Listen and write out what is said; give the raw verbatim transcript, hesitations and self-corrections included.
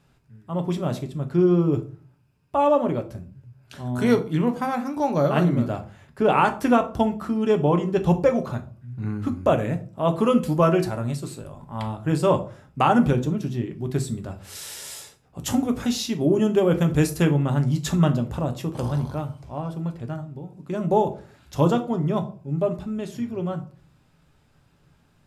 아마 보시면 아시겠지만 그 빠바머리 같은 어... 그게 일부러 파마한 건가요? 아닙니다. 아니면... 그 아트 가펑클의 머리인데 더 빼곡한 음. 흑발에 아, 그런 두 발을 자랑했었어요. 아, 그래서 많은 별점을 주지 못했습니다. 천구백팔십오 년도에 발표한 베스트 앨범만 한 이천만 장 팔아치웠다고 하니까 아 정말 대단한 뭐 그냥 뭐 저작권료 음반 판매 수익으로만